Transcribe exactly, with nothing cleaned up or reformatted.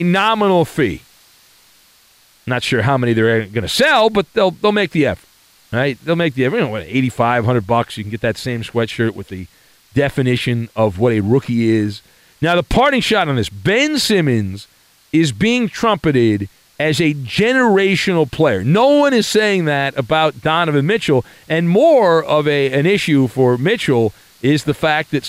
nominal fee. Not sure how many they're going to sell, but they'll they'll make the effort. Right? They'll make the effort. You know, what, eighty-five hundred bucks. You can get that same sweatshirt with the definition of what a rookie is. Now, the parting shot on this: Ben Simmons is being trumpeted as a generational player. No one is saying that about Donovan Mitchell, and more of a an issue for Mitchell is the fact that